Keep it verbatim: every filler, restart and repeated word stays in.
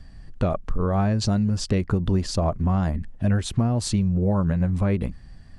Her eyes unmistakably sought mine, and her smile seemed warm and inviting.